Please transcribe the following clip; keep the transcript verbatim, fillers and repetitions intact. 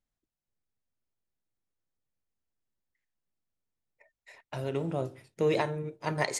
Ờ đúng rồi, tôi ăn ăn hải